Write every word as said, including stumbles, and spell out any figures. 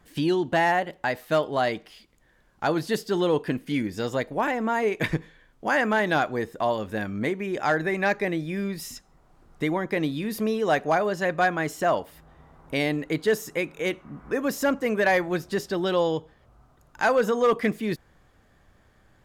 feel bad. I felt like I was just a little confused. I was like, why am I, why am I not with all of them? Maybe, are they not going to use, they weren't going to use me? Like, why was I by myself? And it just, it, it, it was something that I was just a little, I was a little confused.